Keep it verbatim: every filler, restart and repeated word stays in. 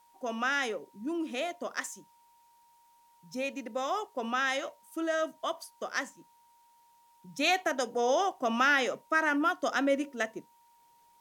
ko maayo Yunghe to asi. Jeeɗiɗiɓo ko maayo Fleuve Ops to Asie. Jeetaɗiɓo ko maayo Parana to Amérique latine.